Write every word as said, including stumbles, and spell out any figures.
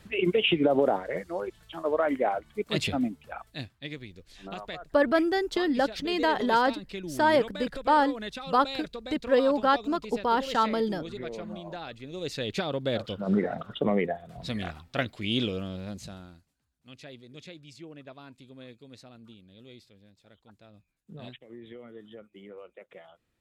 invece di lavorare noi facciamo lavorare gli altri e poi eh ci lamentiamo. Eh, hai capito? Aspetta. ਪ੍ਰਬੰਧਨ ਚ ਲਕਸ਼ਣੇ ਦਾ ਇਲਾਜ, ਸਹਾਇਕ ਦੇਖਭਾਲ, ਵੱਖ ਤੇ ਪ੍ਰਯੋਗਾਤਮਕ ਉਪਾਅ ਸ਼ਾਮਲ ਨੇ. Così facciamo un'indagine. Dove sei? Ciao Roberto. Sono a Milano. Sono a Milano. Sono a Milano. Tranquillo, senza non c'hai non c'hai visione davanti come come Salandin, che lui ha visto, ci ha raccontato. No, eh? C'ho visione del giardino davanti a casa.